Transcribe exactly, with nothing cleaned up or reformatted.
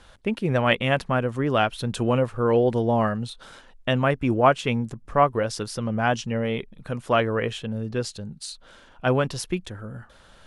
thinking that my aunt might have relapsed into one of her old alarms and might be watching the progress of some imaginary conflagration in the distance. I went to speak to her.